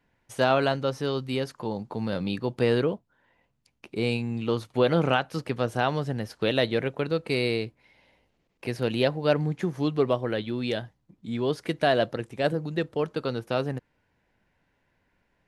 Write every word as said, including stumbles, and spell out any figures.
Estaba hablando hace dos días con, con mi amigo Pedro en los buenos ratos que pasábamos en la escuela. Yo recuerdo que, que solía jugar mucho fútbol bajo la lluvia. ¿Y vos qué tal? ¿Practicabas algún deporte cuando estabas en...